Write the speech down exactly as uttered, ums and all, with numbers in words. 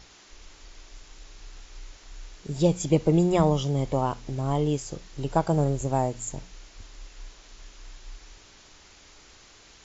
Я тебе поменял уже на эту на Алису или как она называется.